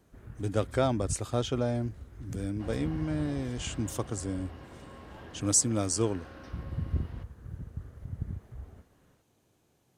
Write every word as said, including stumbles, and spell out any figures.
בדרכם, בהצלחה שלהם, והם באים, יש מופע כזה שמנסים לעזור לו.